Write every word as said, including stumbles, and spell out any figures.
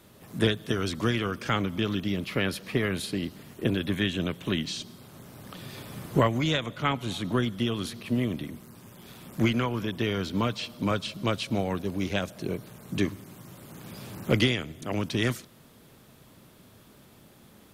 that there is greater accountability and transparency in the Division of Police. While we have accomplished a great deal as a community, we know that there is much, much, much more that we have to do. Again, I want to emphasize